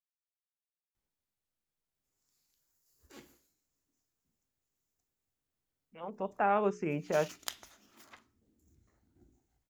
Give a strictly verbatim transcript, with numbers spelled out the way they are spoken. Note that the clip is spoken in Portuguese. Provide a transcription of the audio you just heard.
Não, total, assim, a gente acha.